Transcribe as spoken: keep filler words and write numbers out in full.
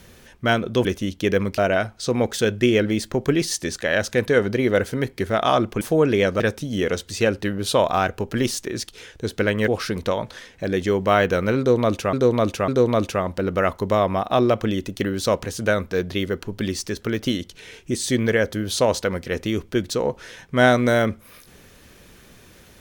Men då politik är demokratier som också är delvis populistiska. Jag ska inte överdriva det för mycket, för all få ledarpartier, och speciellt i U S A, är populistisk. Det spelar ingen Washington eller Joe Biden eller Donald Trump, Donald Trump, Donald Trump eller Barack Obama. Alla politiker i U S A, presidenter, driver populistisk politik. I synnerhet U S A:s demokrati är uppbyggd så. Men...